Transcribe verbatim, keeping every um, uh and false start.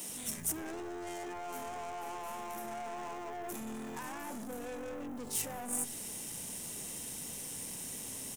Through it all, I've learned to trust.